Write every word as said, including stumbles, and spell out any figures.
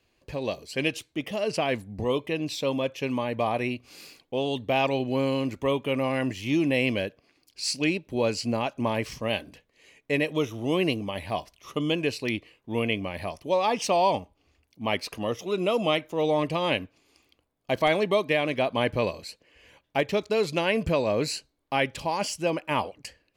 pillows. And it's because I've broken so much in my body, old battle wounds, broken arms, you name it. Sleep was not my friend. And it was ruining my health, tremendously ruining my health. Well, I saw Mike's commercial, didn't know Mike for a long time. I finally broke down and got my pillows. I took those nine pillows, I tossed them out